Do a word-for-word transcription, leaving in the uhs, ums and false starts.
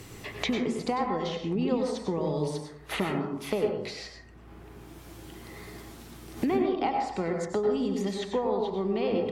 to establish real scrolls from fakes. Many experts believe the scrolls were made